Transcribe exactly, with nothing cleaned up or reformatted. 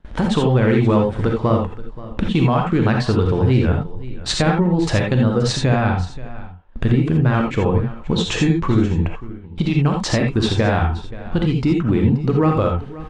That's all very well for the club, but you might relax a little here. Scarborough will take another cigar. But even Mountjoy was too prudent. He did not take the cigar, but he did win the rubber.